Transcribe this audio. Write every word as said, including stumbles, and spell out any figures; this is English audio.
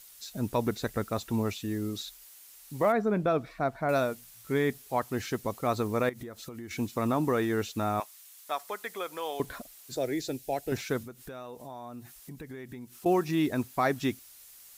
and public sector customers use. Verizon and Dell have had a great partnership across a variety of solutions for a number of years now. Of particular note is our recent partnership with Dell on integrating four G and five G